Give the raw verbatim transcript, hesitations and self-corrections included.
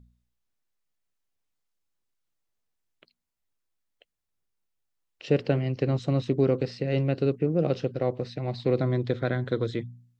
Certamente non sono sicuro che sia il metodo più veloce, però possiamo assolutamente fare anche così.